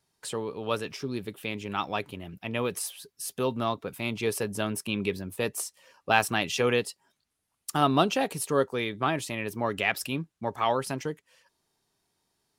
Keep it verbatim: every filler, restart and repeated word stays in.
or was it truly Vic Fangio not liking him? I know it's spilled milk, but Fangio said zone scheme gives him fits. Last night showed it. Um, Munchak, historically, my understanding is more gap scheme, more power-centric.